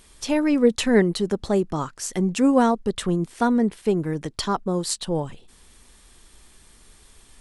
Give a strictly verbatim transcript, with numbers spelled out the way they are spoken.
Terry returned to the playbox and drew out between thumb and finger the topmost toy.